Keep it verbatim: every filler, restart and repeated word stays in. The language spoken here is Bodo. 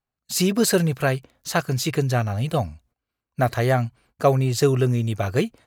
जि बोसोरनिफ्राय साखोन-सिखोन जानानै दं, नाथाय आं गावनि जौ लोङैनि बागै